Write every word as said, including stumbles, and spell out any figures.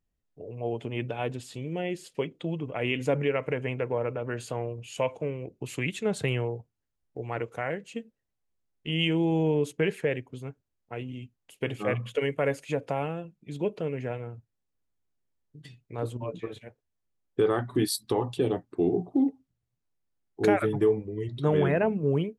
uma outra unidade assim, mas foi tudo. Aí eles abriram a pré-venda agora da versão só com o Switch, né? Sem o, o Mario Kart e os periféricos, né? Aí os Ah, periféricos também parece que já tá esgotando já na- nas lojas, né? será que o estoque era pouco ou Cara, vendeu muito não era mesmo? muito.